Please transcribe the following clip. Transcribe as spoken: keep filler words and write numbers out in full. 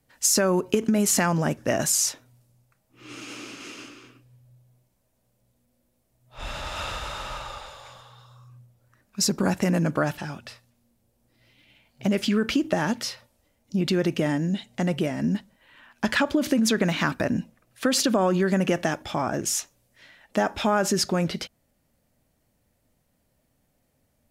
So it may sound like this. It was a breath in and a breath out. And if you repeat that, you do it again and again, a couple of things are going to happen. First of all, you're going to get that pause. That pause is going to take